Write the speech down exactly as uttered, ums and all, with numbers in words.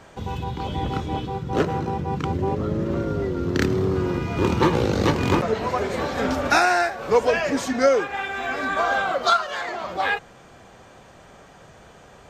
Hey! Nobody pushing me.